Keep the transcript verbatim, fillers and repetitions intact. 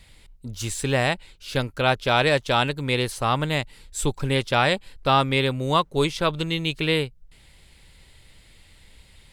जिसलै शंकराचार्य अचानक मेरे सामनै सुखने च आए तां मेरे मुहां कोई शब्द नेईं निकले।